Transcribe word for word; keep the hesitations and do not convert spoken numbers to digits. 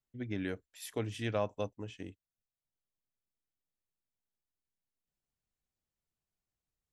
gibi geliyor. Psikolojiyi rahatlatma şeyi.